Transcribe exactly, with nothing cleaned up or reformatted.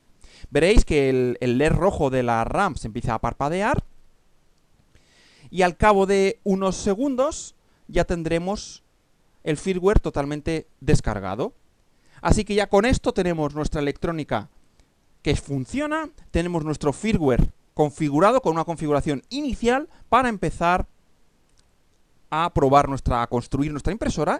Veréis que el, el L E D rojo de la RAM se empieza a parpadear y al cabo de unos segundos ya tendremos el firmware totalmente descargado. Así que ya con esto tenemos nuestra electrónica que funciona, tenemos nuestro firmware configurado con una configuración inicial para empezar a probar nuestra, a construir nuestra impresora